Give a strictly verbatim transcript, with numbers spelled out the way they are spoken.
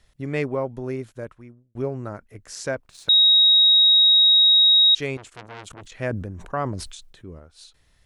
You may well believe that we will not accept such exchange for those which had been promised to us.